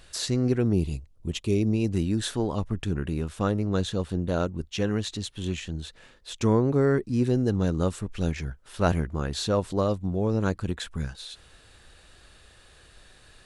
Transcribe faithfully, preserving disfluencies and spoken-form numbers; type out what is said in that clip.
singular meeting, which gave me the useful opportunity of finding myself endowed with generous dispositions, stronger even than my love for pleasure, flattered my self-love more than I could express.